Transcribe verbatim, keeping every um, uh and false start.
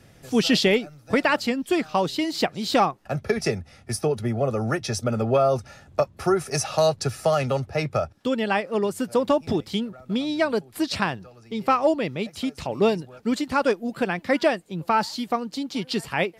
富是谁？回答前最好先想一想。And Putin is thought to be one of the richest men in the world, but proof is hard to find on paper. 多年来，俄罗斯总统普廷谜一样的资产引发欧美媒体讨论。如今他对乌克兰开战，引发西方经济制裁，